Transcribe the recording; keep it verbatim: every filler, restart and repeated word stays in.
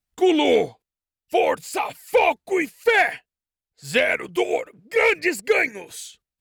Colou! Força, foco e fé! Zero dor, grandes ganhos!